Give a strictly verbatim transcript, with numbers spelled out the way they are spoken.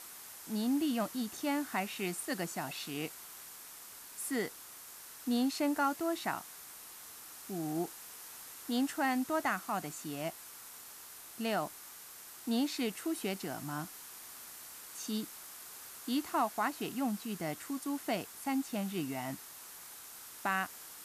您利用一天还是四个小时？四，您身高多少？五，您穿多大号的鞋？六，您是初学者吗？七，一套滑雪用具的出租费三千日元。八，